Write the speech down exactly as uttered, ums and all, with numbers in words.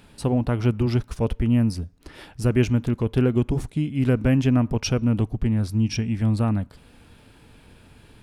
sobą także dużych kwot pieniędzy. Zabierzmy tylko tyle gotówki, ile będzie nam potrzebne do kupienia zniczy i wiązanek.